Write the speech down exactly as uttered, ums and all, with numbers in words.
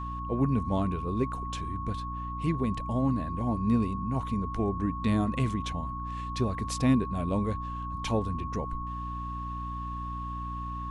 I wouldn't have minded a lick or two, but he went on and on, nearly knocking the poor brute down every time, till I could stand it no longer and told him to drop it.